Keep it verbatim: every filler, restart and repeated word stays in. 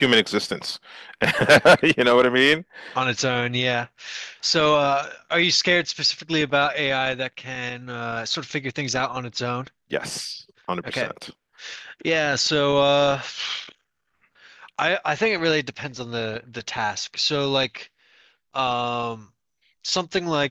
human existence. You know what I mean? On its own, yeah. So uh, are you scared specifically about A I that can uh, sort of figure things out on its own? Yes, one hundred percent. Okay. Yeah, so uh, I I think it really depends on the the task. So like um, something like